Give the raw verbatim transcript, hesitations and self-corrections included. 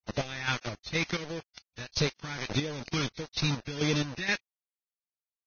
buyout, a takeover. That take private deal included thirteen billion dollars in debt.